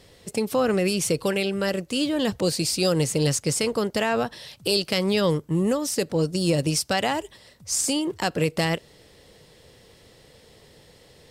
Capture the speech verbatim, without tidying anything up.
Este informe dice, con el martillo en las posiciones en las que se encontraba, el cañón no se podía disparar sin apretar